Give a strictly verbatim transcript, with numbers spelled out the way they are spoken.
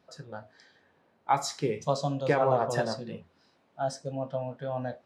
আছেন না, আজকে কেমন আছেন আপনি? আজকে মোটামুটি অনেক